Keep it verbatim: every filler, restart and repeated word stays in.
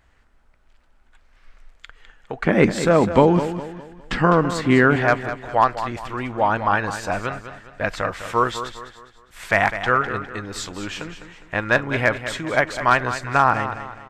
Okay, so both terms here have the quantity three y minus seven. That's our first factor in, in the solution. And then we have two x minus nine